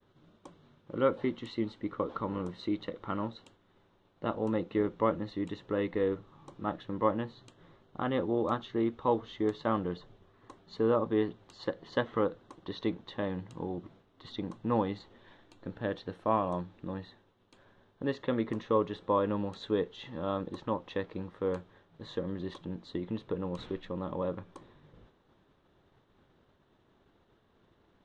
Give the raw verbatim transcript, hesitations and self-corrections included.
Alert feature seems to be quite common with C TEC panels. That will make your brightness of your display go maximum brightness, and it will actually pulse your sounders. So that will be a se separate distinct tone or distinct noise compared to the fire alarm noise. And this can be controlled just by a normal switch. Um, it's not checking for a certain resistance, so you can just put a normal switch on that or whatever.